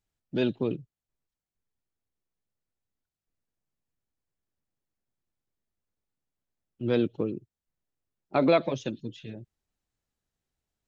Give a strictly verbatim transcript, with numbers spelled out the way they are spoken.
बिल्कुल। बिल्कुल। अगला क्वेश्चन पूछिए।